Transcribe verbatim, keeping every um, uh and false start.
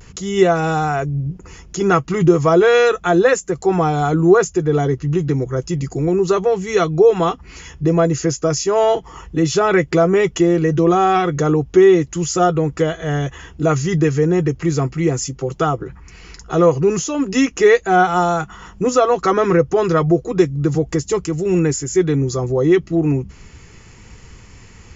qui, a, qui n'a plus de valeur à l'est comme à l'ouest de la République démocratique du Congo. Nous avons vu à Goma des manifestations, les gens réclamaient que les dollars galopaient et tout ça, donc euh, la vie devenait de plus en plus insupportable. Alors, nous nous sommes dit que euh, nous allons quand même répondre à beaucoup de, de vos questions que vous ne cessez de nous envoyer pour nous